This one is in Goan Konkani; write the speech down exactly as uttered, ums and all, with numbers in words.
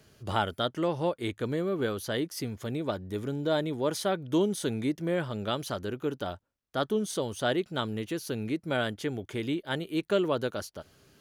भारतांतलो हो एकमेव वेवसायीक सिम्फनी वाद्यवृंद आनी वर्साक दोन संगीत मेळ हंगाम सादर करता, तातूंत संवसारीक नामनेच्या संगीत मेळांचे मुखेली आनी एकल वादक आसतात.